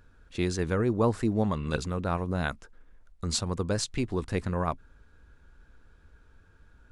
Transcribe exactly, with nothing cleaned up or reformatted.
She is a very wealthy woman, there's no doubt of that, and some of the best people have taken her up.